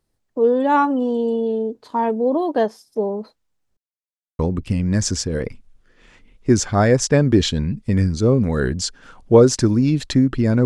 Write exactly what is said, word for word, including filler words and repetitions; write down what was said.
분량이 잘 모르겠어. became necessary. His highest ambition, in his own words, was to leave two piano